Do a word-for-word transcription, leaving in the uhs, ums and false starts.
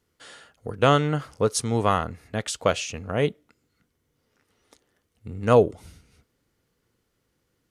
We're done. Let's move on. Next question, right? No.